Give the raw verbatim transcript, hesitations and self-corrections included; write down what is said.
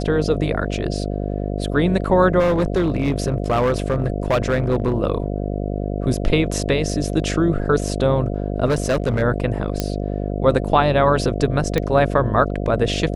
clusters of the arches, screen the corridor with their leaves and flowers from the quadrangle below, whose paved space is the true hearthstone of a South American house, where the quiet hours of domestic life are marked by the shift